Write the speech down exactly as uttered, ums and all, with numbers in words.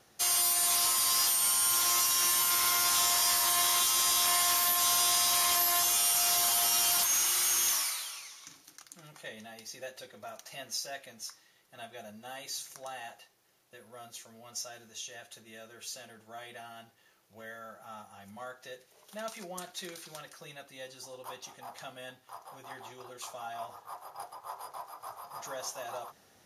Okay, now you see that took about ten seconds, and I've got a nice flat that runs from one side of the shaft to the other, centered right on where uh, I marked it. Now if you want to, if you want to clean up the edges a little bit, you can come in with your jeweler's file, dress that up.